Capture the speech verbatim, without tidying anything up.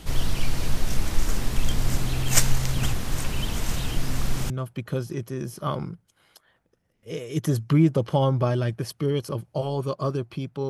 enough because it is um it is breathed upon by like the spirits of all the other people